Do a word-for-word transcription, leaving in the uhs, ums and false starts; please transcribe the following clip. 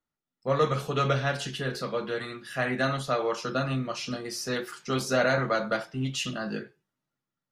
والا به خدا به هر چی که اعتقاد دارین خریدن و سوار شدن این ماشینای صفر جز ضرر و بدبختی هیچی نداره.